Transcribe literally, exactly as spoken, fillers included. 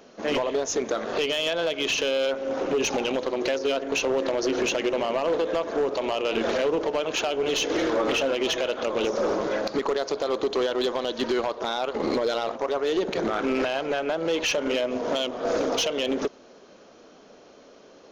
Igen. Valamilyen szinten? Igen, jelenleg is, úgy is mondjam, mondhatom, kezdőjátékosa voltam az ifjúsági román válogatottnak, voltam már velük Európa-bajnokságon is, és jelenleg is kerettag vagyok. Mikor játszottál ott utoljára, ugye van egy időhatár, vagy állampolgár vagy egyébként már? Nem, nem, nem, még semmilyen, semmilyen